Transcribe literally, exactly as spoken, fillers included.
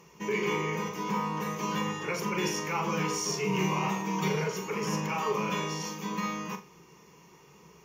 Ты расплескалась синева, расплескалась.